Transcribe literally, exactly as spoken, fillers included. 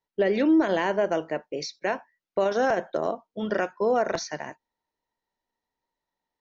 La llum melada del capvespre posa a to un racó arrecerat.